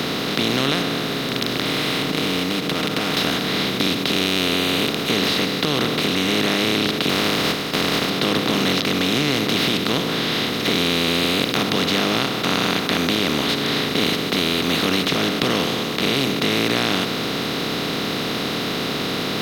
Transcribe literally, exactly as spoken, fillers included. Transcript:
Pínola eh, Nito Artaza, y que el sector que lidera él, que sector con el que me identifico, eh, apoyaba a Cambiemos, este, mejor dicho al PRO, que integra